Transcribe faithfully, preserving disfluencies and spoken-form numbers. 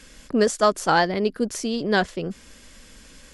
mist outside and he could see nothing.